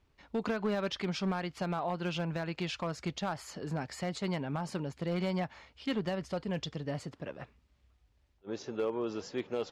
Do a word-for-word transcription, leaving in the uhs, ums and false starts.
U kragujevačkim Šumaricama održan veliki školski čas, znak sećanja na masovna streljanja hiljadu devetsto četrdeset prve. Mislim da je obaveza svih nas